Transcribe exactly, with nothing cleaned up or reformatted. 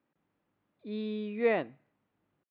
医院